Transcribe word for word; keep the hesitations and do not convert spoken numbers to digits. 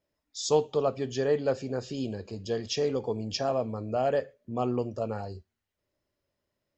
Sotto la pioggerella fina fina che già il cielo cominciava a mandare, m'allontanai.